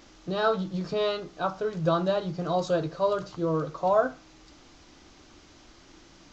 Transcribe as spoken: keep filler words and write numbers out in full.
Now you can, after you've done that, you can also add a color to your car.